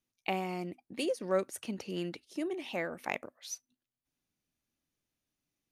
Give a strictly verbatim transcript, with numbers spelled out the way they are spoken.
And these ropes contained human hair fibers.